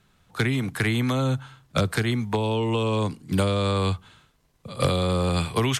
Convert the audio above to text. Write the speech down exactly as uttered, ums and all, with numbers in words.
Krím, Krím, Krím bol uh, uh, Rusko